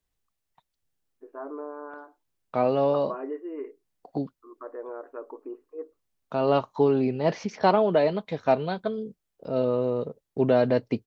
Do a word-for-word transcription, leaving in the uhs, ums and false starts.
Ke sana. Apa Kalau aja sih ku, tempat yang harus aku visit? kalau kuliner sih sekarang udah enak ya karena kan eh, udah ada tik